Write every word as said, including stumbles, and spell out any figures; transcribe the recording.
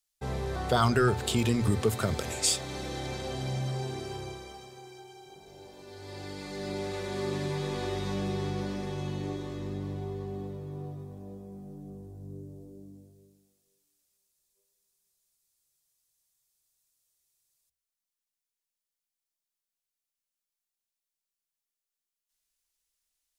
founder of Keaton Group of Companies.